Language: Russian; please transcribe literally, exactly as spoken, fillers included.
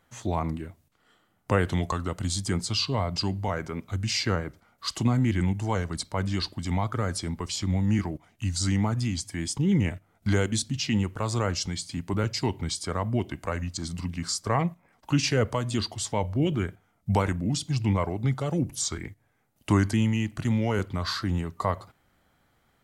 фланге. Поэтому, когда президент США Джо Байден обещает, что намерен удваивать поддержку демократиям по всему миру и взаимодействие с ними для обеспечения прозрачности и подотчетности работы правительств других стран, включая поддержку свободы, борьбу с международной коррупцией, то это имеет прямое отношение как